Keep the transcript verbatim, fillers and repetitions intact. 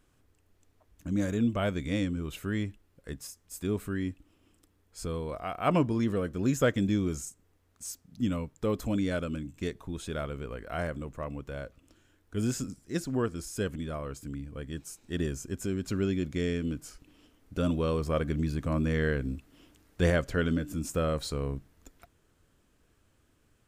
I mean, I didn't buy the game. It was free. It's still free. So I, I'm a believer. Like, the least I can do is, you know, throw twenty at them and get cool shit out of it. Like, I have no problem with that. Because this is, it's worth a seventy dollars to me. Like, it's, it is. It's a, it's a really good game. It's done well. There's a lot of good music on there, and they have tournaments and stuff. So